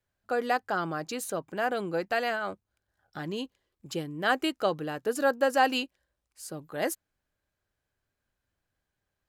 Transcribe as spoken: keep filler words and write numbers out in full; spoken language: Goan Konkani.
कडल्या कामाचीं सपनां रंगयतालें हांव, आनी जेन्ना ती कबलातच रद्द जाली, सगळेंच